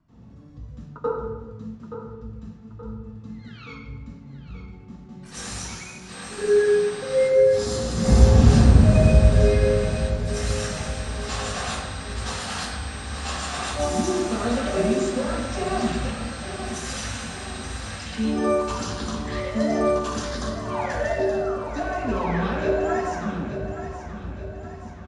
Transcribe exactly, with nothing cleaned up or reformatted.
Dynamite rescue!